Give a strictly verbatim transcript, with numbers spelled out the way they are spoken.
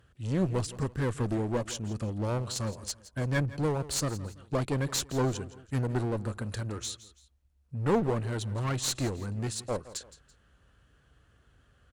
You must prepare for the eruption with a long silence, and then blow up suddenly, like an explosion, in the middle of the contenders. No one has my skill in this art.